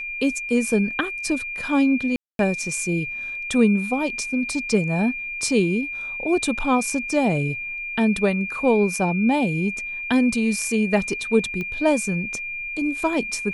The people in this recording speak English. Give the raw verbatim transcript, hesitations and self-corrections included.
It is an act of kindly courtesy to invite them to dinner, tea, or to pass a day, and when calls are made and you see that it would be pleasant, invite the